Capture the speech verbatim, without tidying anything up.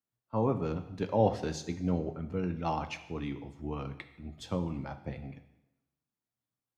However, the authors ignore a very large body of work in tone mapping.